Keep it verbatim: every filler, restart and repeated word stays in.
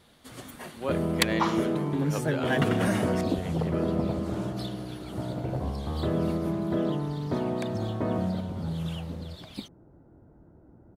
What can I do to help the